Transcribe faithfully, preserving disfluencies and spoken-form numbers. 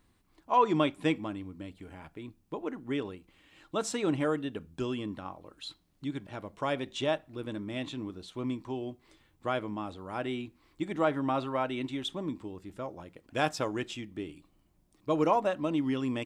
Oh, you might think money would make you happy, but would it really? Let's say you inherited a billion dollars. You could have a private jet, live in a mansion with a swimming pool, drive a Maserati. You could drive your Maserati into your swimming pool if you felt like it. That's how rich you'd be. But would all that money really make